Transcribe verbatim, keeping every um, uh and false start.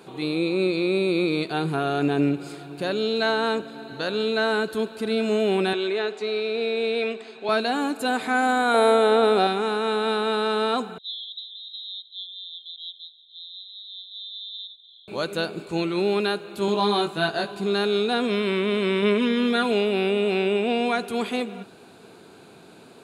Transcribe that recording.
أهانا كلا بل لا تكرمون اليتيم ولا تحاضون وتأكلون التراث أكلا لما وتحب